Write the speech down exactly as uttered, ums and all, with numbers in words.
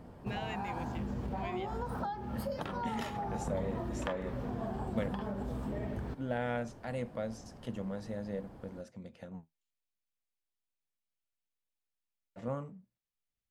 Nada de negocios. Muy bien. Está bien, está bien. Bueno, las arepas que yo más sé hacer, pues las que me quedan marrón,